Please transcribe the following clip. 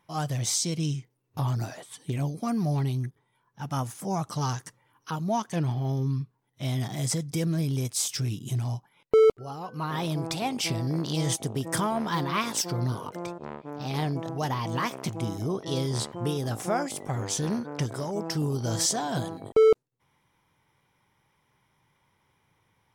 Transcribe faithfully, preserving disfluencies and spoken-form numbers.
other city on earth. You know, one morning, about four o'clock, I'm walking home, and it's a dimly lit street, you know. Well, my intention is to become an astronaut, and what I'd like to do is be the first person to go to the sun.